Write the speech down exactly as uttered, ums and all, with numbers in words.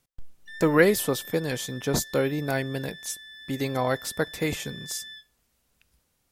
The race was finished in just thirty-nine minutes, beating our expectations.